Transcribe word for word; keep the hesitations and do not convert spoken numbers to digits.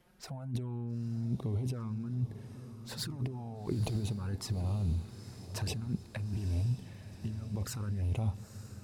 성완종 그 회장은 스스로도 인터뷰에서 말했지만 자신은 엠비맨, 이명박 사람이 아니라